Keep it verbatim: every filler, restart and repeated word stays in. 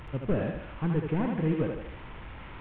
அப்ப அந்த cab driver